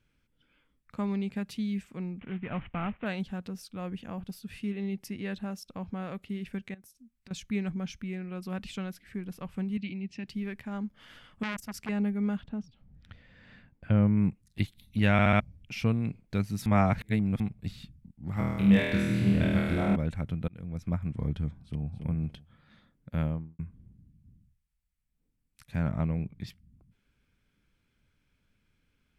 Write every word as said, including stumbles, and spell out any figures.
kommunikativ und irgendwie auch Spaß da eigentlich hattest, glaube ich auch, dass du viel initiiert hast, auch mal, okay, ich würde gerne das Spiel nochmal spielen oder so, hatte ich schon das Gefühl, dass auch von dir die Initiative kam oder dass du es gerne gemacht hast. Ähm, ich, ja, schon, dass es mal, ich habe gemerkt, dass ich mich einfach gelangweilt hatte und dann irgendwas machen wollte, so, und ähm, keine Ahnung, ich